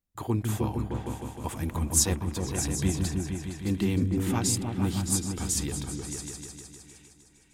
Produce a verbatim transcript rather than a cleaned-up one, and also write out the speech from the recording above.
Grundform, auf ein Konzept oder ein Bild, in dem fast nichts passiert.